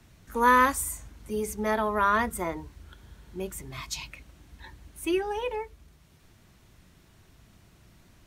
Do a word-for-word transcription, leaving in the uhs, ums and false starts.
glass, these metal rods, and make some magic. See you later.